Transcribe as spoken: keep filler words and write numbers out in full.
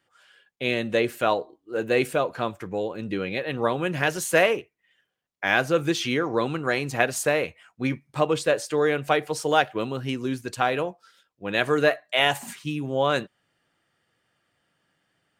And they felt they felt comfortable in doing it. And Roman has a say. As of this year, Roman Reigns had a say. We published that story on Fightful Select. When will he lose the title? Whenever the F he wants.